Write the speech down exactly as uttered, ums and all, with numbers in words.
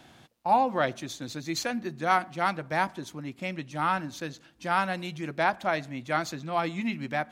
all righteousness. As he said to John the Baptist when he came to John and says, John, I need you to baptize me. John says, no, you need to be baptized.